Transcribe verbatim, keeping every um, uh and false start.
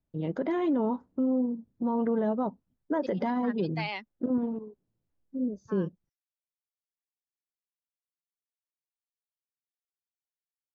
อย่างนั้นก็ได้เนาะอืมมองดูแล้วแบบน่าจะได้จริงค่ะอยู่นะพี่แต่อืมนั่นน่ะสิค่ะ